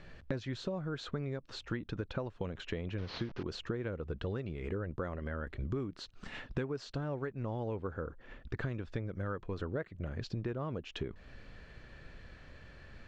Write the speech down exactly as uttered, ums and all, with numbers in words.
As you saw her swinging up the street to the telephone exchange in a suit that was straight out of the Delineator and brown American boots, there was style written all over her, the kind of thing that Mariposa recognized and did homage to.